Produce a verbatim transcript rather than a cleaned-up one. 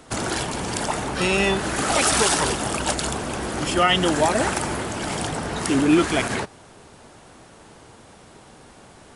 and export color. If you are in the water, it will look like this.